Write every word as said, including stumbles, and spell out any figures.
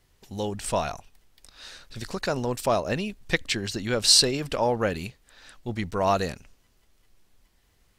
load file. So if you click on load file, any pictures that you have saved already will be brought in.